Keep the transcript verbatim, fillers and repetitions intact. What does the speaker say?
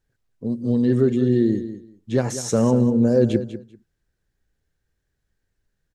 um, um nível de, de ação, né? De